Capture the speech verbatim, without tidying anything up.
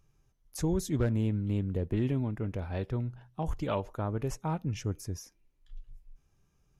Zoos übernehmen neben der Bildung und Unterhaltung auch die Aufgabe des Artenschutzes.